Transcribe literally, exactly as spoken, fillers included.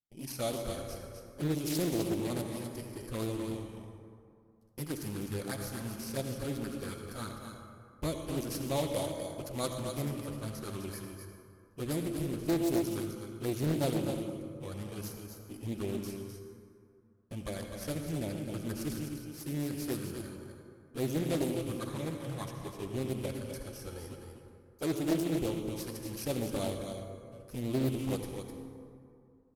He saw the parts. It was a symbol of the monotheistic Victorian world. Interestingly, there are actually seven placements there at the time, but it was a symbolic act which marked the beginning of the French Revolution. The way became the full system, régime d'Albanie, or in English, the Indoors, and by seventeen ninety was an assistant senior surgeon. Régime d'Albanie was a home and hospital for wounded veterans, as the name. It was originally built in sixteen seventy-five, King Louis the fourteenth.